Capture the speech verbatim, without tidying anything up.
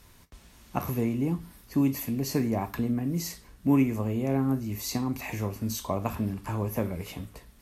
Aqbayli tuwi-d fell-as ad yeɛqel iman-is, ma ur yebɣi ara ad yefsi am teḥjurt n sskeṛ daxel n lqahwa taberkant.